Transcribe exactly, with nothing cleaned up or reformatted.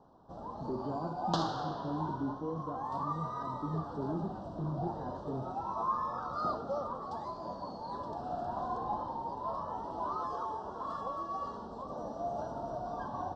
The jobs he had held before the army had been filled in the absence.